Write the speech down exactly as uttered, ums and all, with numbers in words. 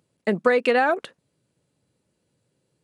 and break it out?